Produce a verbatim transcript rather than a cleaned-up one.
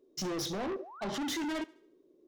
Si és bon, el funcionari